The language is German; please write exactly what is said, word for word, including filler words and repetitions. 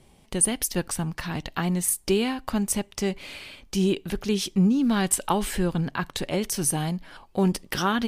der Selbstwirksamkeit, eines der Konzepte, die wirklich niemals aufhören, aktuell zu sein und gerade